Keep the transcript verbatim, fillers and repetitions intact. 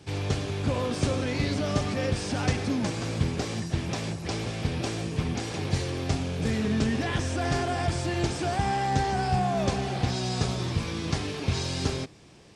col sorriso che sai tu, digli di essere sincero.